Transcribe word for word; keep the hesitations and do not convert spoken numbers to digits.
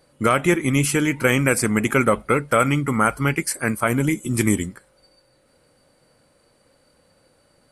Gautier initially trained as a medical doctor, turning to mathematics and finally engineering.